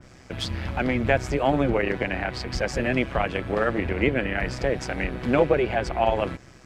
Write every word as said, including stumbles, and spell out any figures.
I mean, that's the only way you're going to have success in any project, wherever you do it, even in the United States. I mean, nobody has all of